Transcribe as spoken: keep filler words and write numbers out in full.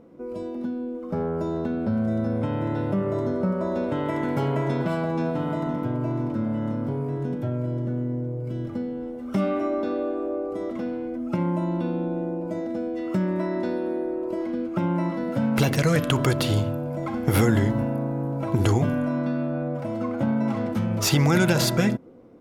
Platero est tout petit, velu, doux. Si moelleux d'aspect,